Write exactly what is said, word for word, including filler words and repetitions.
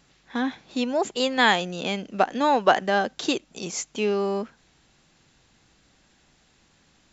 !huh! he move in lah in the end but no but the kid is still